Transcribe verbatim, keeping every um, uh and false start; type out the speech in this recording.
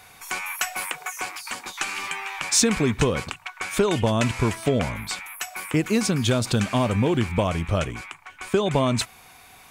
Simply put, Filbond performs. It isn't just an automotive body putty. Filbond's